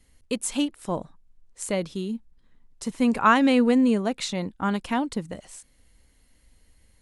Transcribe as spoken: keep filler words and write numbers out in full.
"It's hateful," said he, "to think I may win the election on account of this."